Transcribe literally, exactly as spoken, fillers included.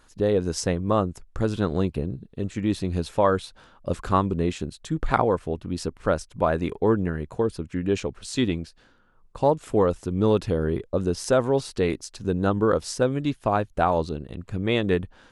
day of the same month, President Lincoln, introducing his farce of combinations too powerful to be suppressed by the ordinary course of judicial proceedings, called forth the military of the several states to the number of seventy-five thousand and commanded